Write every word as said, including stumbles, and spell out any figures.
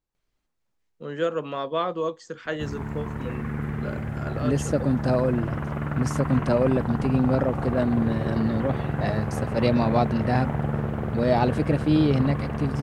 ونجرب مع بعض واكسر حاجز الخوف من ال- لسه الانشطة. كنت هقول لك لسه كنت هقول لك ما تيجي نجرب كده ن- نروح آه، سفرية مع بعض لدهب. وعلى فكرة في هناك اكتيفيتيز